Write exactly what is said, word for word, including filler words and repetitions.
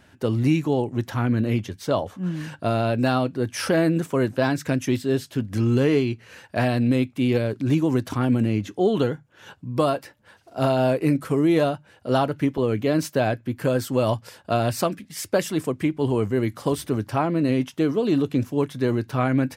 the legal retirement age itself. Mm. Uh, now, the trend for advanced countries is to delay and make the uh, legal retirement age older. But uh, in Korea, a lot of people are against that because, well, uh, some, especially for people who are very close to retirement age, they're really looking forward to their retirement